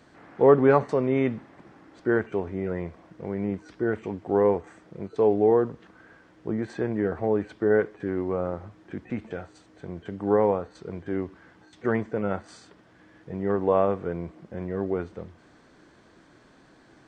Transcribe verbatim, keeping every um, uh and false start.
Lord, we also need spiritual healing, and we need spiritual growth. And so, Lord, will you send your Holy Spirit to uh, to teach us, and to grow us, and to strengthen us in your love and, and your wisdom.